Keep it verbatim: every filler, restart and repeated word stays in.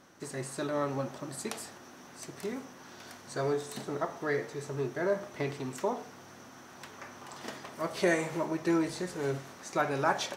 It's a Celeron one point six C P U. So I'm just going to upgrade it to something better, Pentium four. Okay, what we do is just uh, slide the latch